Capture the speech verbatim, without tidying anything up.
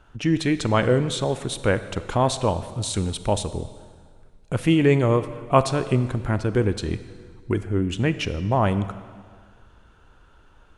duty to my own self-respect to cast off as soon as possible, a feeling of utter incompatibility with whose nature mine